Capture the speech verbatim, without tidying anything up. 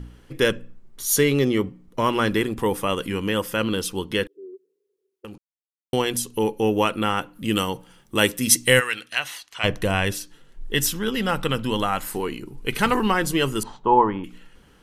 that saying in your online dating profile that you're a male feminist will get some points or, or whatnot, you know, like these Aaron F type guys, it's really not going to do a lot for you. It kind of reminds me of the story